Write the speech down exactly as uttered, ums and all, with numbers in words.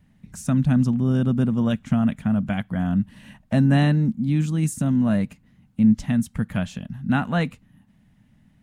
sometimes a little bit of electronic kind of background, and then usually some like intense percussion. Not like